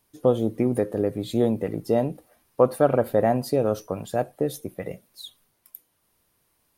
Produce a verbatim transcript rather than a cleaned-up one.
Un dispositiu de televisió intel·ligent pot fer referència a dos conceptes diferents.